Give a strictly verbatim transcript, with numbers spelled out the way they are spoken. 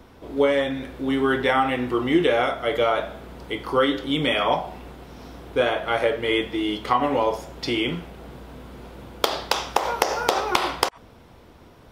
When we were down in Bermuda, I got a great email that I had made the Commonwealth team